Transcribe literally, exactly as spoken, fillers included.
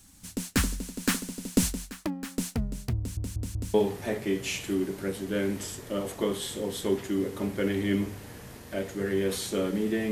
Package to the president, uh, of course also to accompany him at various uh, meetings.